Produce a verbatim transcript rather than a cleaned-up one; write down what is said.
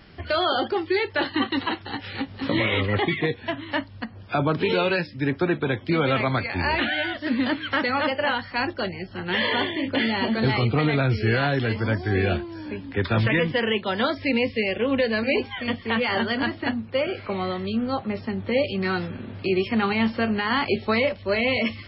Todo, completo. Así que a partir de ahora es directora hiperactiva de la rama activa. Ay, tengo que trabajar con eso, ¿no? Es fácil con la, con el la control de la ansiedad y la hiperactividad. Sí, sí. Que también... O sea que se reconoce en ese rubro también. Sí, sí, sí. Ayer me senté, como domingo, me senté y no y dije no voy a hacer nada y fue fue